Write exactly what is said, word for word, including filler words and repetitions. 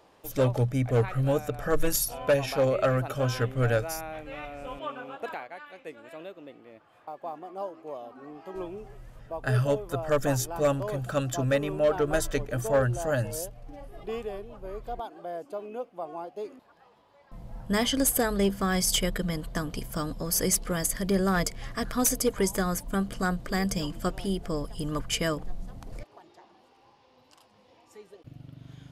Local people promote the province's special agricultural products. I hope the province plum can come to many more domestic and foreign friends. National Assembly Vice Chairwoman Tang Tifeng also expressed her delight at positive results from plum planting for people in Mộc Châu.